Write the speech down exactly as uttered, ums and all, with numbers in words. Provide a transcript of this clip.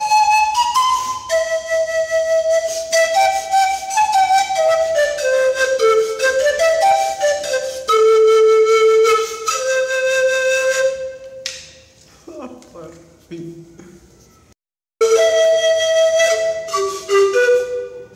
Fim.